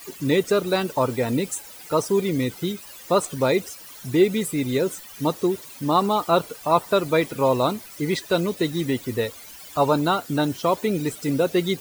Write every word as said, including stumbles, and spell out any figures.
Natureland Organics, kasuri methi, first bites, baby cereals ಮತ್ತು ಮಾಮಾ earth after bite roll on ಇವಿಷ್ಟನ್ನೂ ತೆಗೀಬೇಕಿದೆ. ಅವನ್ನ ನನ್ ಶಾಪಿಂಗ್ ಲಿಸ್ಟಿಂದ ತೆಗೀ